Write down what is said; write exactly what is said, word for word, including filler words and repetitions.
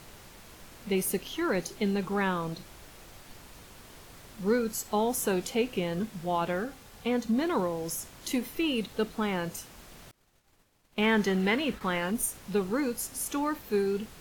They secure it in the ground. Roots also take in water and minerals to feed the plant. And in many plants, the roots store food